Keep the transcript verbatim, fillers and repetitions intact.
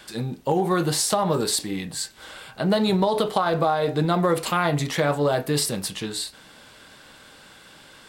and over the sum of the speeds. And then you multiply by the number of times you travel that distance, which is